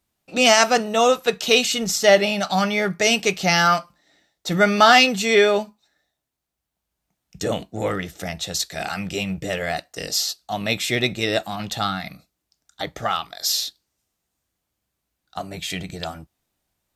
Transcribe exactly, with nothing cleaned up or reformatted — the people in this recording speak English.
You have a notification setting on your bank account to remind you, don't worry, Francesca, I'm getting better at this. I'll make sure to get it on time. I promise. I'll make sure to get on